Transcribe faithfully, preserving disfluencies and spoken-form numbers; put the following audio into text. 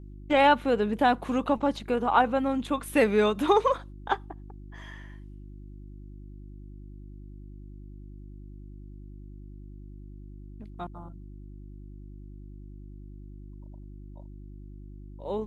Şey yapıyordu, bir tane kuru kafa çıkıyordu. Ay ben onu çok seviyordum. Aa, o